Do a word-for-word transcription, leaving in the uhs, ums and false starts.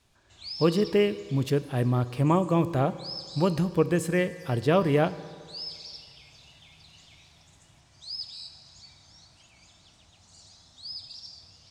ᱚᱡᱮᱛᱮ ᱢᱩᱪᱟᱹᱫ ᱟᱭᱢᱟ ᱠᱷᱮᱸᱢᱟᱣ ᱜᱟᱣᱛᱟ ᱢᱚᱫᱽᱫᱷᱚᱯᱨᱚᱫᱮᱥ ᱨᱮ ᱟᱨᱡᱟᱣ ᱨᱮᱭᱟᱜ